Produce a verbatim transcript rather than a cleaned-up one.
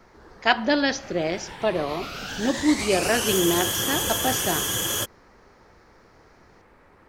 Cap de les tres, però, no podia resignar-se a passar.